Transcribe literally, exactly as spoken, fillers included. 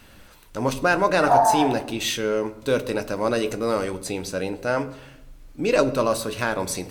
Na most már magának a címnek is története van, egyébként nagyon jó cím szerintem. Mire utal az, hogy háromszint